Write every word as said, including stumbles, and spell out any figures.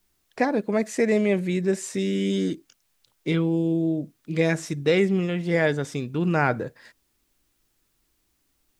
Cara, como é que seria a minha vida se eu ganhasse dez milhões de reais assim, do nada?